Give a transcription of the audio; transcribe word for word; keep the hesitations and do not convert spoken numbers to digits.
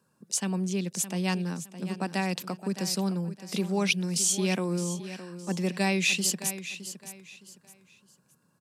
в самом деле постоянно выпадает в какую-то зону тревожную, серую, подвергающуюся